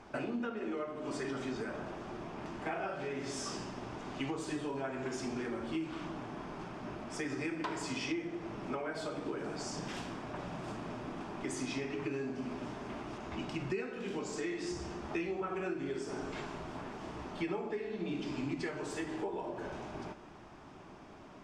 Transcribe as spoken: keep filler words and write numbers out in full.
ainda melhor do que vocês já fizeram. Cada vez que vocês olharem para esse emblema aqui, vocês lembrem que esse G não é só de Goiás. Esse G é de grande. E que dentro de vocês tem uma grandeza que não tem limite. O limite é você que coloca.